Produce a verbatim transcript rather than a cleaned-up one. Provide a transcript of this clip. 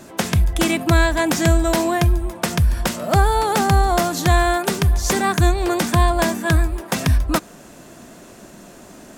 керек маған жылуың, о жан, шырағың мың қалаған.